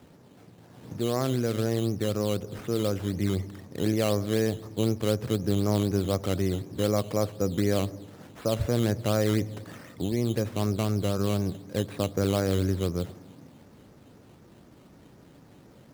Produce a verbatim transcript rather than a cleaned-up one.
Durant le règne d'Hérode, sur la Judée, il y avait un prêtre du nom de Zacharie, de la classe d'Abia. Sa femme était une descendante d'Aaron et s'appelait Élisabeth.